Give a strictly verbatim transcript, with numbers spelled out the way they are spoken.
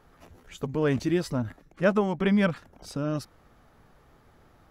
чтобы было интересно. Я думаю, пример с